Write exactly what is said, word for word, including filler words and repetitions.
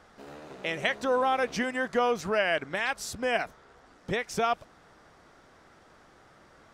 And Hector Arana Junior goes red. Matt Smith picks up